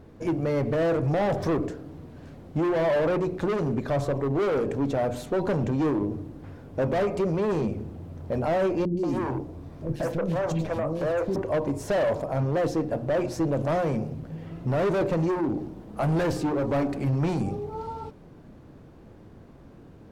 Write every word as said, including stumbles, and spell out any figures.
it may bear more fruit. You are already clean because of the word which I have spoken to you. Abide in me, and I in you. As the branch cannot bear fruit of itself unless it abides in the vine, neither can you unless you abide in me.